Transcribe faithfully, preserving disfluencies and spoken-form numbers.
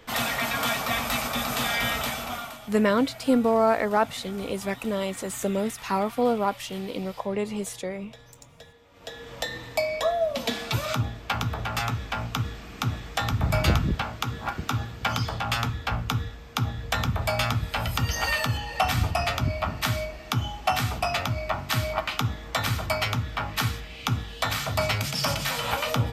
The Mount Tambora eruption is recognized as the most powerful eruption in recorded history.